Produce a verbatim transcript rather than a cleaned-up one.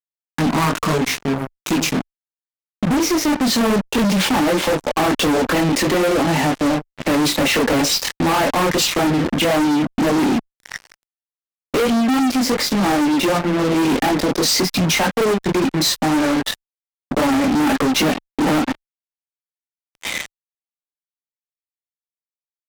an art coach or teacher. This is episode twenty-five of Art Talk, and today I have a very special guest, my artist friend Johnny Marie. In nineteen sixty-nine, Johnny Marie entered the Sistine Chapel to be inspired by Michael Jackson.